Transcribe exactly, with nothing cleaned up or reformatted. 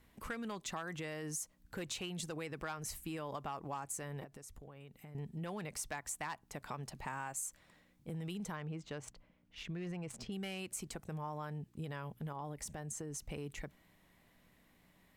criminal charges could change the way the Browns feel about Watson at this point, and no one expects that to come to pass. In the meantime, he's just schmoozing his teammates. He took them all on, you know, an all expenses paid trip.